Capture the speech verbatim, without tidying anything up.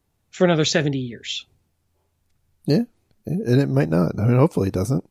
for another seventy years. Yeah, and it might not. I mean, hopefully it doesn't.